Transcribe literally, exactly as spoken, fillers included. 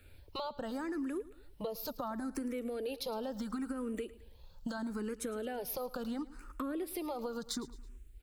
మా ప్రయాణంలో బస్సు పాడవుతుందేమో అని చాలా దిగులుగా ఉంది. దానివల్ల చాలా అసౌకర్యం, ఆలస్యం అవ్వవచ్చు.